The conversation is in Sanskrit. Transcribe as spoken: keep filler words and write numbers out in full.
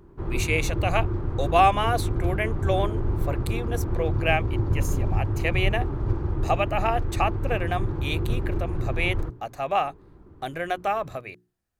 विशेषतः ओबामा स्टूडेण्ट् लोन् फर्गिव्नेस् प्रोग्राम् इत्यस्य माध्यमेन भवतः छात्रऋणम् एकीकृतं भवेत् अथवा अनृणता भवेत्।